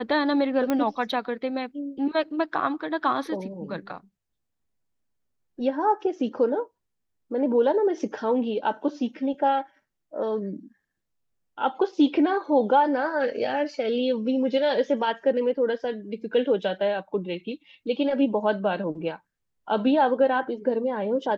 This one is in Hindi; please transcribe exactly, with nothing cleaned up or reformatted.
पता है ना, मेरे घर में नौकर चाकर थे। मैं मैं मैं काम करना कहाँ से सीखूं घर ओ, का। यहाँ आके सीखो ना। मैंने बोला ना, मैं सिखाऊंगी आपको सीखने का। अम, आपको सीखना होगा ना। यार शैली, अभी मुझे ना ऐसे बात करने में थोड़ा सा डिफिकल्ट हो जाता है आपको डायरेक्टली, लेकिन अभी बहुत बार हो गया। अभी अब अगर आप इस घर में आए हो